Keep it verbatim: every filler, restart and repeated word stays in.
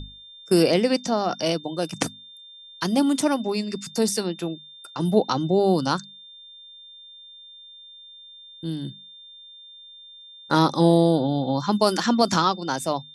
그 엘리베이터에 뭔가 이렇게 탁 안내문처럼 보이는 게 붙어 있으면 좀 안 보, 안 보나? 음. 아, 어, 어, 어. 한 번, 한 번 당하고 나서.